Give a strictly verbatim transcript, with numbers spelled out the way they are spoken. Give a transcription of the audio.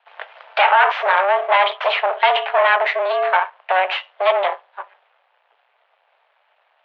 Der Ortsname leitet sich vom altpolabischen Libra, deutsch Linde, ab.